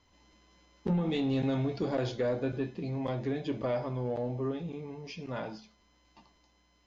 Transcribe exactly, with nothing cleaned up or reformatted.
Uma menina muito rasgada detém uma grande barra no ombro em um ginásio.